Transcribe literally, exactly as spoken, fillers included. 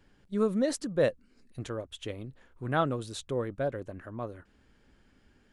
"You have missed a bit," interrupts Jane, who now knows the story better than her mother.